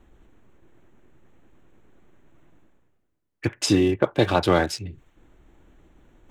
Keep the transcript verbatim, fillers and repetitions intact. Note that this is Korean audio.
그치. 카페 가줘야지.